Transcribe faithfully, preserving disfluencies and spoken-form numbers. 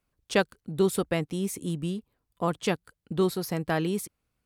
چک دو سو پینتیس E B اور چک دو سو سینتالیس